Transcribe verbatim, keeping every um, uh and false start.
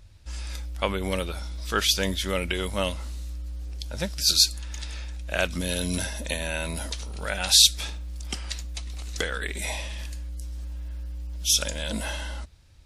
Probably one of the first things you want to do, well, I think this is admin and Raspberry. Sign in.